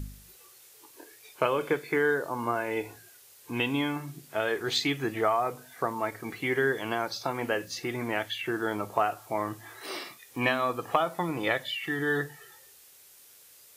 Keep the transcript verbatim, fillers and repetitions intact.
If I look up here on my menu, uh, it received the job from my computer, and now it's telling me that it's heating the extruder and the platform. Now, the platform and the extruder,